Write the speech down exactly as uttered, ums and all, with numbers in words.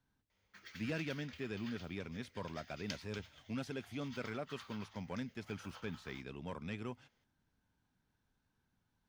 Diariamente de lunes a viernes por la cadena SER, una selección de relatos con los componentes del suspense y del humor negro